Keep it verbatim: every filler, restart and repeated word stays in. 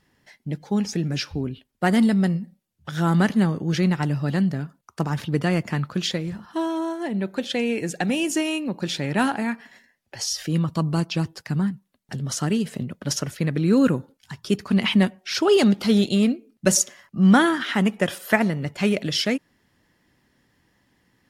نكون في المجهول. بعدين لما غامرنا وجينا على هولندا، طبعا في البداية كان كل شيء ها إنه كل شيء is amazing وكل شيء رائع، بس في مطبات جات كمان. المصاريف إنه بنصرف فينا باليورو، أكيد كنا إحنا شوية متهيئين بس ما حنقدر فعلا نتهيئ للشيء